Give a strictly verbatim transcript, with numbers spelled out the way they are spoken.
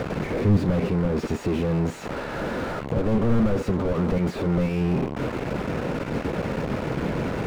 who's making those decisions. I think one of the most important things for me